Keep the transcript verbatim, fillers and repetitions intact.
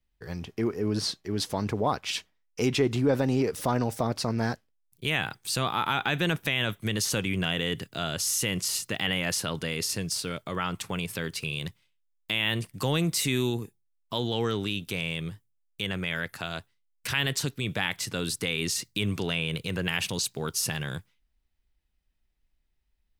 and it it was it was fun to watch. A J, do you have any final thoughts on that? Yeah, so I, I've been a fan of Minnesota United uh, since the N A S L days, since uh, around twenty thirteen. And going to a lower league game in America kind of took me back to those days in Blaine in the National Sports Center.